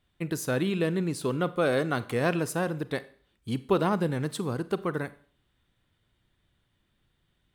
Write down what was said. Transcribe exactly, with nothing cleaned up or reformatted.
Client சரியில்லைன்னு நீ சொன்னப்ப நான் கேர்லெஸ்ஸா இருந்துட்டேன். இப்ப தான் அத நெனச்சு வருத்தப்படுறேன்.